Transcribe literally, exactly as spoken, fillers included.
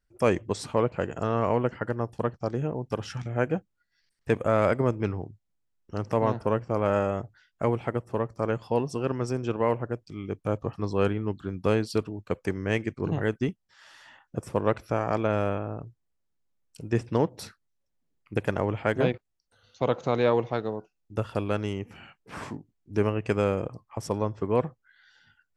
طيب بص، هقولك حاجة، أنا أقولك حاجة أنا اتفرجت عليها وأنت رشح لي حاجة تبقى أجمد منهم. يعني طبعا مم. اتفرجت على أول حاجة اتفرجت عليها خالص غير مازينجر بقى والحاجات اللي بتاعت واحنا صغيرين وجريندايزر وكابتن ماجد مم. والحاجات دي. اتفرجت على ديث نوت، ده كان أول حاجة. ايوه، اتفرجت عليه اول حاجه برضه. ده خلاني دماغي كده حصل لها انفجار.